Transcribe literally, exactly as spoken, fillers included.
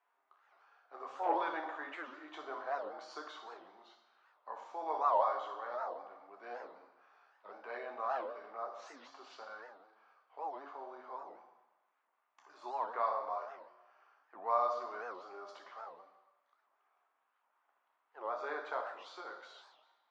And the four living creatures, each of them having six wings, are full of eyes around and within, and day and night they do not cease to say, Holy, holy, holy is the Lord God Almighty, who was, who is, and is to come. In Isaiah chapter six,